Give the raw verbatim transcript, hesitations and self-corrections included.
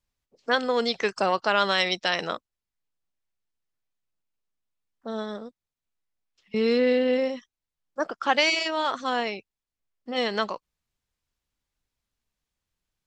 何のお肉かわからないみたいな。うん。へえ。なんかカレーは、はい。ねえ、なんか、